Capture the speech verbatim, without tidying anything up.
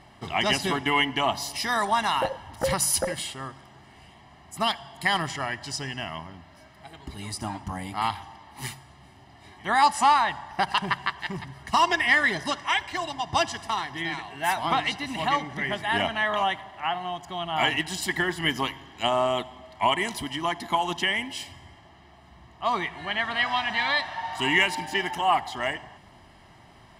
I Dust guess two. We're doing Dust. Sure, why not? Dust two, sure. It's not Counter-Strike, just so you know. Please don't break. Ah. They're outside. Common areas. Look, I've killed them a bunch of times Dude, now. That, but it didn't help crazy. because Adam yeah. and I were like, I don't know what's going on. I, it just occurs to me, it's like, uh, audience, would you like to call the change? Oh, whenever they want to do it? So you guys can see the clocks, right?